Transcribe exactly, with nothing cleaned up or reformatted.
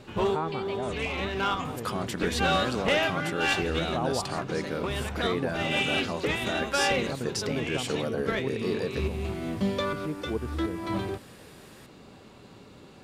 Controversy. There's a lot of controversy around this topic of kratom and the health effects, and if it's dangerous or whether it, if it